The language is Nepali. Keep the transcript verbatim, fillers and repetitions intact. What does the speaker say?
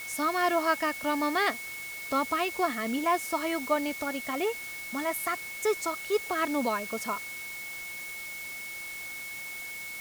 समारोहका क्रममा तपाईँको हामीलाई सहयोग गर्ने तरिकाले मलाई साँच्चै चकित पार्नुभएको छ।